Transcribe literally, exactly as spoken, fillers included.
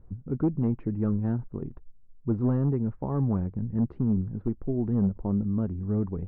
a good-natured young athlete, was landing a farm wagon and team as we pulled in upon the muddy roadway.